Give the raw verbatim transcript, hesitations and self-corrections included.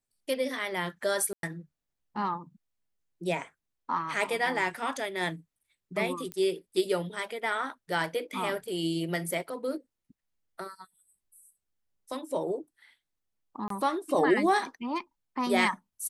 Cái thứ hai là Gosling. Ờ. Dạ. Ờ. Hai cái đó ờ. là khó trở nên. Đấy ừ. thì chị chị dùng hai cái đó. Rồi tiếp theo ờ. thì mình sẽ có bước uh, phấn phủ. Ờ. Phấn phủ á. Khoan dạ. nha.